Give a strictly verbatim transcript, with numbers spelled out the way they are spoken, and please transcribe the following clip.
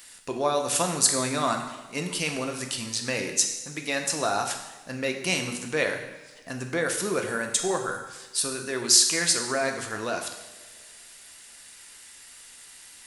But while the fun was going on, in came one of the king's maids, and began to laugh and make game of the bear. And the bear flew at her and tore her, so that there was scarce a rag of her left.